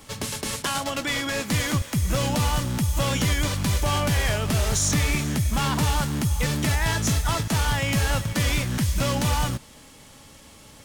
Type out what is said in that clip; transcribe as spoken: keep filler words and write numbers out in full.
I wanna be with you, the one for you forever. See my heart, it gets on fire. Be the one.